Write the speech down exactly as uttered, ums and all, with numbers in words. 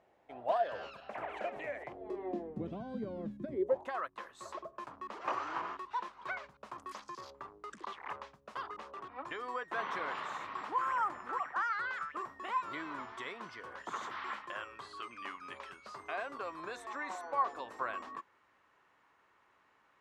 Wild today with all your favorite characters. New adventures. New dangers. And some new knickers. And a mystery sparkle friend.